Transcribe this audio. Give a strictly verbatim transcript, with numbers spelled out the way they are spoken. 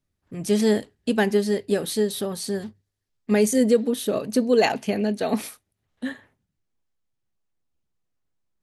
你就是一般就是有事说事，没事就不说，就不聊天那种。